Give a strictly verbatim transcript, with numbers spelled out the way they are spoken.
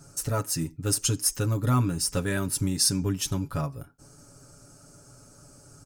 rejestracji wesprzeć stenogramy, stawiając mi symboliczną kawę.